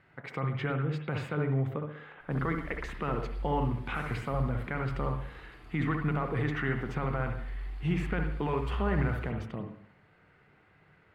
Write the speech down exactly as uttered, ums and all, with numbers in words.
Pakistani journalist, best-selling author, and great expert on Pakistan and Afghanistan. He's written about the history of the Taliban. He spent a lot of time in Afghanistan.